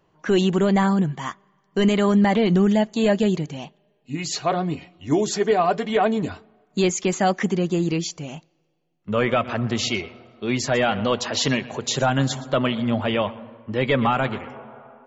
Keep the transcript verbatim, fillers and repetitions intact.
그 입으로 나오는 바 은혜로운 말을 놀랍게 여겨 이르되 이 사람이 요셉의 아들이 아니냐? 예수께서 그들에게 이르시되 너희가 반드시 의사야 너 자신을 고치라는 속담을 인용하여 내게 말하기를